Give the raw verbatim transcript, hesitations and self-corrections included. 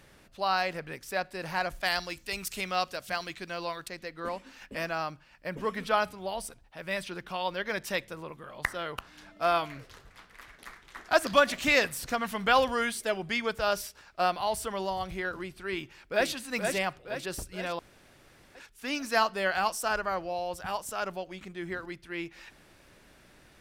applied, had been accepted, had a family. Things came up. That family could no longer take that girl. And um, and Brooke and Jonathan Lawson have answered the call, and they're going to take the little girl. So um, that's a bunch of kids coming from Belarus that will be with us um, all summer long here at Re three. But that's just an example. That's just, you know, things out there outside of our walls, outside of what we can do here at Re three.